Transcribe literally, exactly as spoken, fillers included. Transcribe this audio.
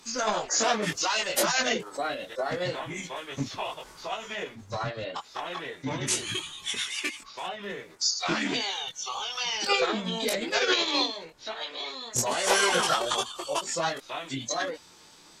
Simon, Simon, Simon, Simon, Simon, Simon, stop, Simon, Simon, Simon, Simon, Simon, Simon, Simon, yeah, Simon, Simon, Simon, Simon, Simon, Simon,